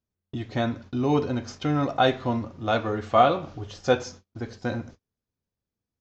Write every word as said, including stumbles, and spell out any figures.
you can load an external icon library file, which sets the extent